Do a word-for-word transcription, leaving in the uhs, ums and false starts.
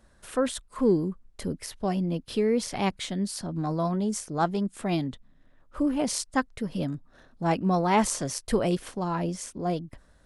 First clue to explain the curious actions of Maloney's loving friend, who has stuck to him like molasses to a fly's leg.